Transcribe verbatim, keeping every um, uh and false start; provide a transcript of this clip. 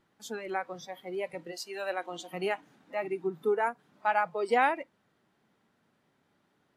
de la consejería que presido, de la Consejería de Agricultura, para apoyar